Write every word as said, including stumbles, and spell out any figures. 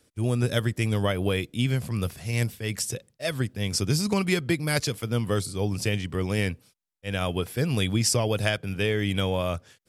doing the, everything the right way, even from the hand fakes to everything. So this is going to be a big matchup for them versus Olensanji Berlin. And uh, with Finley, we saw what happened there. You know, uh,